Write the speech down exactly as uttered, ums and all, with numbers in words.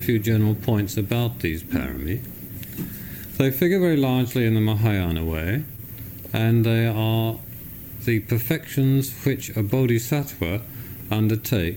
A few general points about these parami. They figure very largely in the Mahayana way, and they are the perfections which a bodhisattva undertakes